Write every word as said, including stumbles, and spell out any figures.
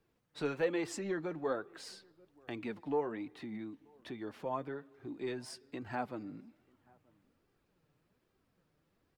so that they may see your good works and give glory to you, to your Father who is in heaven.